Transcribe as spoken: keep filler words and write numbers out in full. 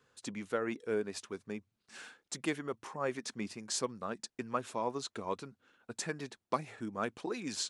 to be very earnest with me, to give him a private meeting some night in my father's garden, attended by whom I please,